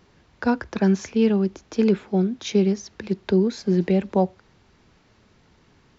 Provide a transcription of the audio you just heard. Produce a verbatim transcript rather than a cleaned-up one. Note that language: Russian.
как транслировать телефон через bluetooth sberbox